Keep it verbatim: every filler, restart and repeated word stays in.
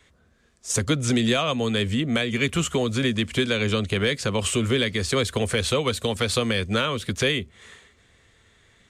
Ça coûte dix milliards, à mon avis. Malgré tout ce qu'ont dit les députés de la région de Québec, ça va soulever la question, est-ce qu'on fait ça ou est-ce qu'on fait ça maintenant? Est-ce que, tu sais...